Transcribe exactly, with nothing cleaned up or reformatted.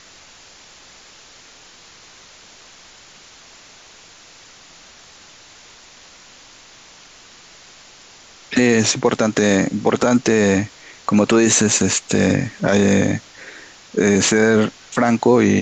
Es importante, importante, como tú dices, este, eh, eh, ser franco y,